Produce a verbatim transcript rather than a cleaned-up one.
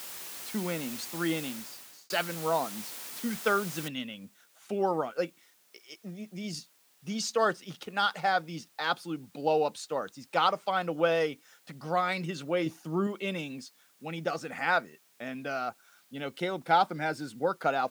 two innings, three innings, seven runs, two thirds of an inning, four runs. Like it, these these starts, he cannot have these absolute blow up starts. He's got to find a way to grind his way through innings when he doesn't have it. And uh, you know, Caleb Cotham has his work cut out